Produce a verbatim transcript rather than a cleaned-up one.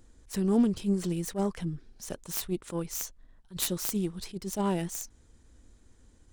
"So Norman Kingsley is welcome," said the sweet voice, "and shall see what he desires."